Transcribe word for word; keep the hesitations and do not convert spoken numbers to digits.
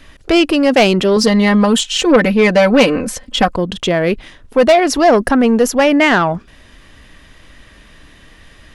"Speaking of angels, and you're most sure to hear their wings," chuckled Jerry, "for there's Will coming this way now."